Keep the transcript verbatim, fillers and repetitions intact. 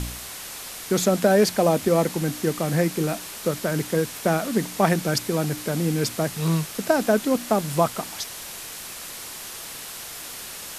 jossa on tämä eskalaatioargumentti, joka on Heikillä, tuota, eli että tämä niin pahentaisi tilannetta ja niin edespäin. Mm. Ja tämä täytyy ottaa vakavasti.